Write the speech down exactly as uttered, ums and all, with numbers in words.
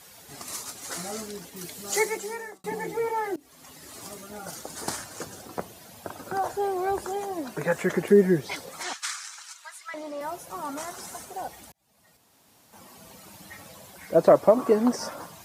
Trick or treater! Trick or treater! Real soon, real soon! We got trick or treaters! Want to see my new nails? Oh man, I just fucked it up. That's our pumpkins.